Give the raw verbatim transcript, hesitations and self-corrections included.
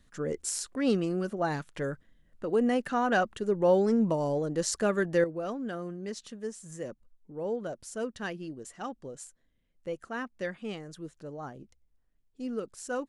after it, screaming with laughter. But when they caught up to the rolling ball and discovered their well-known mischievous Zip rolled up so tight he was helpless, they clapped their hands with delight. He looked so